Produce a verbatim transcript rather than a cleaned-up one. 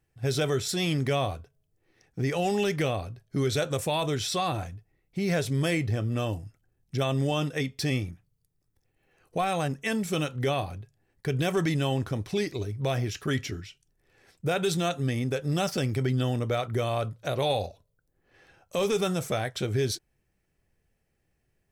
has ever seen God. The only God who is at the Father's side, he has made him known. John one eighteen. While an infinite God could never be known completely by his creatures, that does not mean that nothing can be known about God at all, other than the facts of his